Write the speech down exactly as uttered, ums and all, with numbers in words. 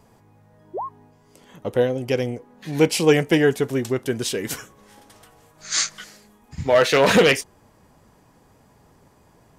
Apparently getting literally and figuratively whipped into shape. Marshall makes